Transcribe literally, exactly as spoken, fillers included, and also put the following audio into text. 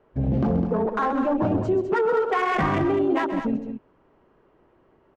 Go on your way to prove that I mean nothing to you.